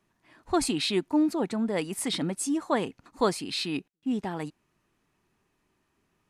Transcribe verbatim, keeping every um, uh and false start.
或许是工作中的一次什么机会，或许是遇到了